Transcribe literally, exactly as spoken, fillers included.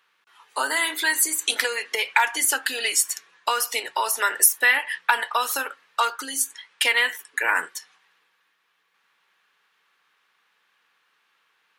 Other influences included the artist-occultist Austin Osman Spare and author-occultist Kenneth Grant.